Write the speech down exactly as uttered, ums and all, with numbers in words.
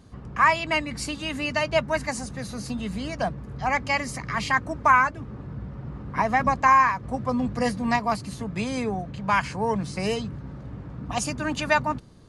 Aí, meu amigo, se endivida. Aí depois que essas pessoas se endividam, elas querem achar culpado. Aí vai botar a culpa num preço de um negócio que subiu, que baixou, não sei. Mas se tu não tiver controle